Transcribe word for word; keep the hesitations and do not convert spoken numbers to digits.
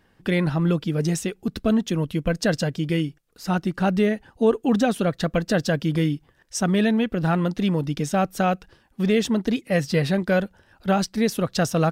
Ukraine हमलों की वजह से उत्पन्न चुनौतियों पर चर्चा की गई। साथ ही खाद्य और ऊर्जा सुरक्षा पर चर्चा की गई। सम्मेलन में प्रधानमंत्री मोदी के साथ साथ विदेश मंत्री एस जयशंकर, राष्ट्रीय सुरक्षा सलाहकार